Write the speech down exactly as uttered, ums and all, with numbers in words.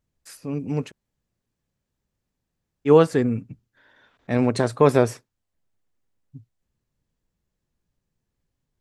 son muchos motivos en, en muchas cosas.